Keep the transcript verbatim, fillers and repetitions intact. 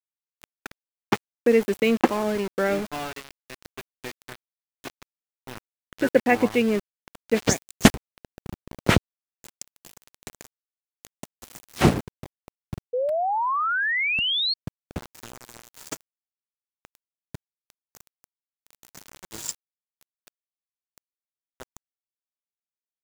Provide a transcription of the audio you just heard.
But it's the same quality, bro. Just the packaging is different.